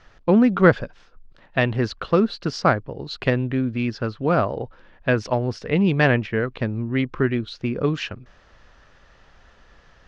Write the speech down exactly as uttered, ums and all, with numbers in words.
Only Griffith and his close disciples can do these as well as almost any manager can reproduce the ocean.